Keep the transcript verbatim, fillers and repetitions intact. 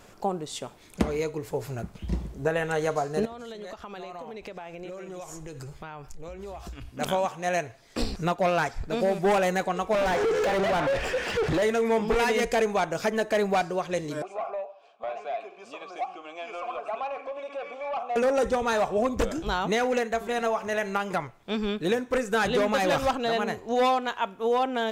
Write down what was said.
condition. non yeggul foofu nag. dalee na yabal ne noonu la ñu ko xamalee communiqué baa ngi nii. loolu ñu wax lu dëgg. waaw loolu ñu wax. dafa wax ne leen. na ko laaj. da koo boole ne ko na ko laaj Karim Wade. léegi nag moom bu laajee Karim Wade xaj na Karim Wade wax leen lii. dama ne communiqué bi ñu wax ne loolu la Diomaye wax waxuñ dëgg. neewu leen daf leen a wax ne leen nangam. li leen président Diomaye wax dama ne woo na ab woo na